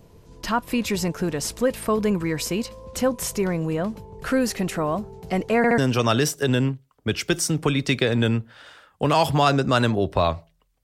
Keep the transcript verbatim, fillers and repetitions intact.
Top features include a split folding rear seat, tilt steering wheel, cruise control, and air... ...JournalistInnen, mit SpitzenpolitikerInnen und auch mal mit meinem Opa.